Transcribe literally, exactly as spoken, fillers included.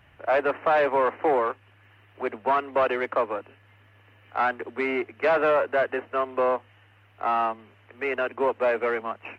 either five or four, with one body recovered. And we gather that this number um, may not go up by very much.